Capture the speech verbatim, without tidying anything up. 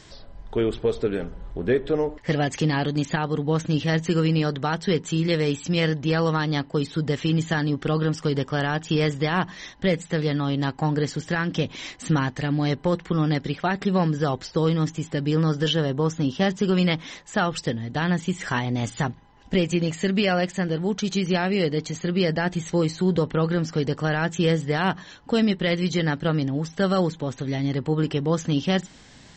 koji je uspostavljen u Dejtonu. Hrvatski narodni sabor u Bosni i Hercegovini odbacuje ciljeve i smjer djelovanja koji su definisani u programskoj deklaraciji S D A predstavljenoj na kongresu stranke. Smatramo je potpuno neprihvatljivom za opstojnost i stabilnost države Bosne i Hercegovine, saopšteno je danas iz H N S-a. Predsjednik Srbije Aleksandar Vučić izjavio je da će Srbija dati svoj sud o programskoj deklaraciji S D A kojem je predviđena promjena Ustava, uspostavljanje Republike Bosne i Hercegovine